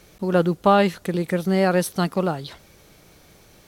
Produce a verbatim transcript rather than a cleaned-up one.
Ou la do paiv che le carnea restan à colaio.